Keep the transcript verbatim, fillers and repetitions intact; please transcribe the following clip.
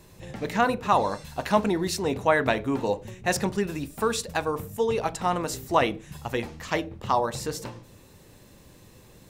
Makani Power, a company recently acquired by Google, has completed the first ever fully autonomous flight of a kite power system.